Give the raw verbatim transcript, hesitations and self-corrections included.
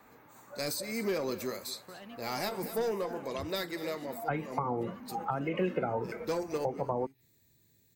That's the email address. Now, I have a phone number, but I'm not giving out my phone I number. I found a little crowd don't know. Talk about